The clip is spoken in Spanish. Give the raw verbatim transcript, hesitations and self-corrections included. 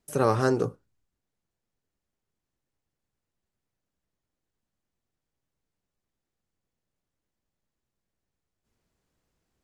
trabajando.